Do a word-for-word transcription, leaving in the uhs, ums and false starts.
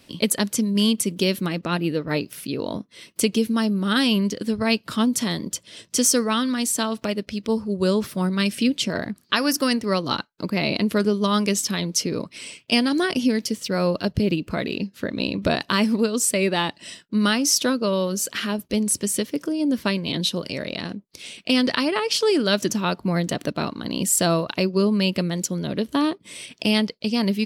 It's up to me to give my body the right fuel, to give my mind the right content, to surround myself by the people who will form my future. I was going through a lot, okay? And for the longest time too. And I'm not here to throw a pity party for me, but I will say that my struggles have been specifically in the financial area. And I'd actually love to talk more in depth about money. So I will make a mental note of that. And again, if you